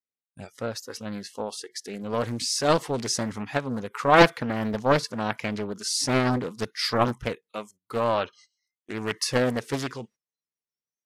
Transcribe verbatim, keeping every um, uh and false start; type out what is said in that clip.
Uh, First Thessalonians four sixteen, the Lord himself will descend from heaven with a cry of command, the voice of an archangel, with the sound of the trumpet of God. We return the physical